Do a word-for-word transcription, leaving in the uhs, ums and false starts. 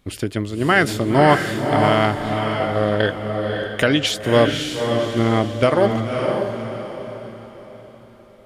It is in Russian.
этим занимается, но э, э, количество э, дорог